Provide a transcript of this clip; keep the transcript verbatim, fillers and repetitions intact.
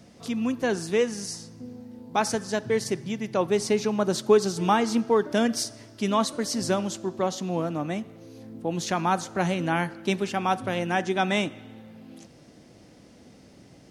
que muitas vezes passa desapercebido e talvez seja uma das coisas mais importantes que nós precisamos para o próximo ano, amém? Fomos chamados para reinar. Quem foi chamado para reinar, diga amém.